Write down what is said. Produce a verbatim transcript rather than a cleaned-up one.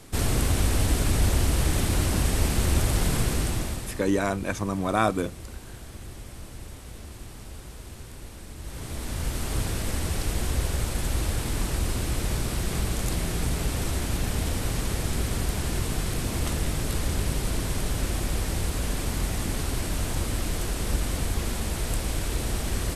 Fica aí a, essa namorada.